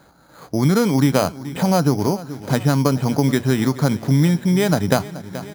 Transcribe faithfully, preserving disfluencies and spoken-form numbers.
오늘은 우리가 평화적으로 다시 한번 정권 개최를 이룩한 국민 승리의 날이다.